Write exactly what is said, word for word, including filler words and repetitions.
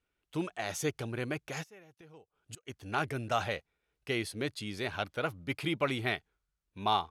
تم ایسے کمرے میں کیسے رہتے ہو جو اتنا گندا ہے کہ اس میں چیزیں ہر طرف بکھری پڑی ہیں؟ (ماں)